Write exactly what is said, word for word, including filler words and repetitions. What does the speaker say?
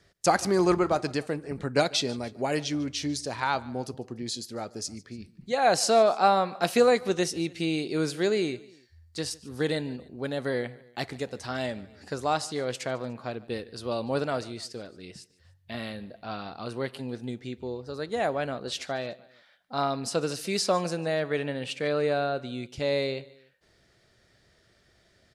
Talk to me a little bit about the difference in production. Like, why did you choose to have multiple producers throughout this E P? Yeah, so um, I feel like with this E P, it was really just written whenever I could get the time. Because last year I was traveling quite a bit as well, more than I was used to at least. And uh, I was working with new people. So I was like, yeah, why not? Let's try it. Um, so there's a few songs in there written in Australia, the U K,